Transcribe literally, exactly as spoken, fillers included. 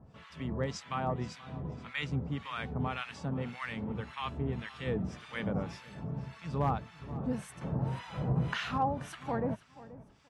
to be raced by all these amazing people that come out on a Sunday morning with their coffee and their kids to wave at us. It means a lot. Just how supportive